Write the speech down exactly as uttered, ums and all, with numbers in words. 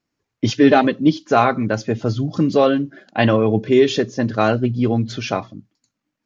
Ich will damit nicht sagen, dass wir versuchen sollen, eine europäische Zentralregierung zu schaffen.